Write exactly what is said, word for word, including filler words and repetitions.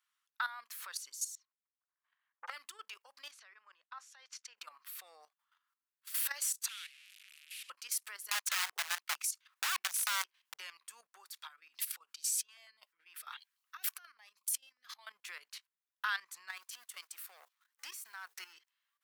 armed forces. Dem do the opening ceremony outside stadium for first time for this present time Olympics, wey be say dem do boat parade for the Seine River. After nineteen hundred and nineteen twenty-four, this na the